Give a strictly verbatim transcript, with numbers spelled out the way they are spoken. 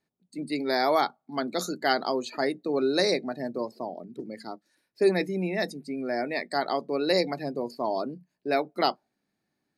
จริงๆแล้วอ่ะมันก็คือการเอาใช้ตัวเลขมาแทนตัวอักษรถูกไหมครับซึ่งในที่นี้เนี่ยจริงๆแล้วเนี่ยการเอาตัวเลขมาแทนตัวอักษรแล้วกลับ